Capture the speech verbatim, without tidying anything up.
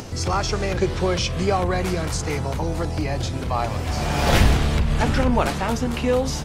Slasher Man could push the already unstable over the edge into violence. I've drawn, what, a thousand kills?